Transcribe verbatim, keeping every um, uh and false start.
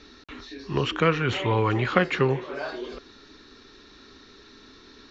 ну скажи слово не хочу